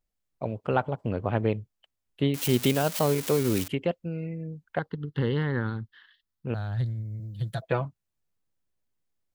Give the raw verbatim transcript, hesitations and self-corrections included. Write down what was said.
Ông cứ lắc lắc người qua hai bên. Thì thì tí nữa tôi tôi gửi chi tiết các cái tư thế hay là là hình hình tập cho.